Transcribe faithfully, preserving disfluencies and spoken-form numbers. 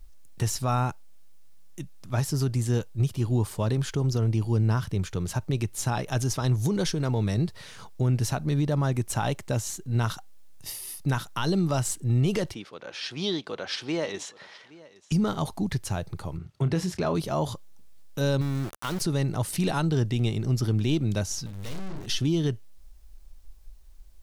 das war, weißt du, so diese, nicht die Ruhe vor dem Sturm, sondern die Ruhe nach dem Sturm. Es hat mir gezeigt, also es war ein wunderschöner Moment und es hat mir wieder mal gezeigt, dass nach, nach allem, was negativ oder schwierig oder schwer ist, immer auch gute Zeiten kommen. Und das ist, glaube ich, auch ähm, anzuwenden auf viele andere Dinge in unserem Leben, dass wenn schwere